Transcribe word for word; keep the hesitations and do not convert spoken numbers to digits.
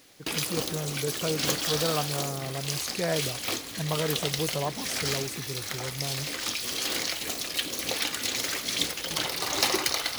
e consiglio più nel dettaglio, ti faccio vedere la mia, la mia scheda e magari se vuoi te la passo e la usi pure tu, va bene?